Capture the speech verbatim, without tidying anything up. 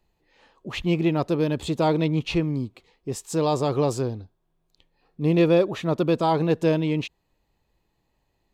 Už nikdy na tebe nepřitáhne ničemník, je zcela zahlazen. Ninive už na tebe táhne ten, jenž